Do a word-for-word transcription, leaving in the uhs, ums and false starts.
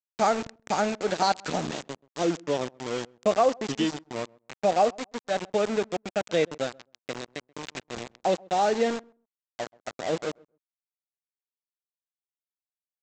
Punk, Punk und Hardcore Metal. Alles vorhanden. Voraussichtlich, voraussichtlich werden folgende Gruppen vertreten sein. Australien, aus, aus